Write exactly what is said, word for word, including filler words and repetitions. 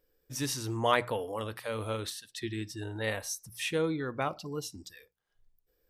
This is Michael, one of the co-hosts of Two Dudes in a Nest, the show you're about to listen to.